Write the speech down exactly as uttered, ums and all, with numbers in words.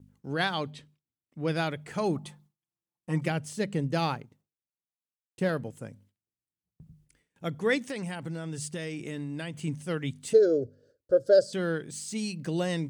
route without a coat and got sick and died. Terrible thing. A great thing happened on this day in nineteen thirty-two. Professor C. Glenn